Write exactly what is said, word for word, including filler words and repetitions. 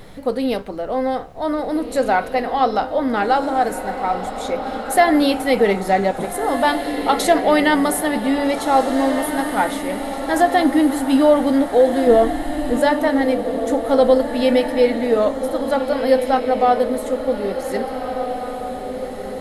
Kodun yapılır. Onu onu unutacağız artık. Hani o Allah onlarla Allah arasında kalmış bir şey. Sen niyetine göre güzel yapacaksın ama ben akşam oynanmasına ve düğün ve çalgının olmasına karşıyım. Ha, zaten gündüz bir yorgunluk oluyor. Zaten hani çok kalabalık bir yemek veriliyor. Uzaktan yatılı akrabalarımız çok oluyor bizim.